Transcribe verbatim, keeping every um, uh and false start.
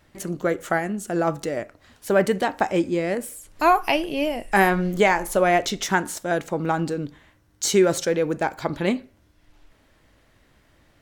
Some great friends. I loved it. So I did that for eight years. Oh, eight years. Um, yeah, so I actually transferred from London to Australia with that company.